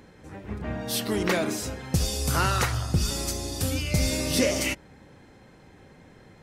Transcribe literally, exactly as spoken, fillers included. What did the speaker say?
Street medicine. Huh? Yeah.